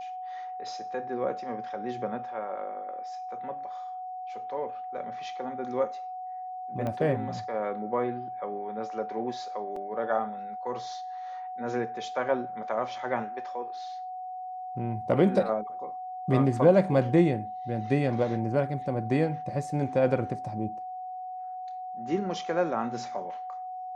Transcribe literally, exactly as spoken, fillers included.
الستات دلوقتي ما بتخليش بناتها ستات مطبخ شطار، لا مفيش الكلام ده دلوقتي. ما انا البنت طول فاهم. ماسكة الموبايل أو نازلة دروس أو راجعة من كورس، نزلت تشتغل ما تعرفش حاجة عن البيت خالص. مم. طب كل انت علاقة. اه بالنسبه اتفضل لك قول. ماديا ماديا بقى، بالنسبه لك انت ماديا تحس ان انت قادر تفتح بيت؟ دي المشكلة اللي عند صحابك.